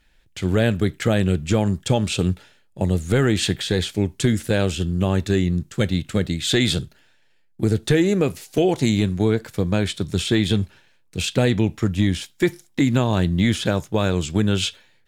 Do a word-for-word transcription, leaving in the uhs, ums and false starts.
to Randwick trainer John Thompson on a very successful two thousand nineteen twenty twenty season. With a team of forty in work for most of the season, the stable produced fifty-nine New South Wales winners